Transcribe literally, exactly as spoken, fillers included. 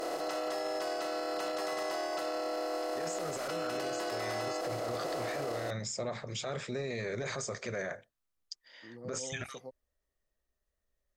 يس انا زعلان عليه يا اسطى، يعني يا اسطى انت علاقتهم حلوه يعني الصراحه، مش عارف ليه ليه حصل كده يعني. بس هو مش حوار.